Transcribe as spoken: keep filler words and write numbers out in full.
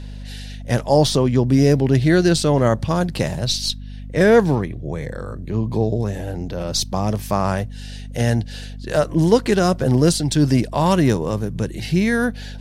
And also, you'll be able to hear this on our podcasts everywhere, Google and uh, Spotify, and uh, look it up and listen to the audio of it. But here,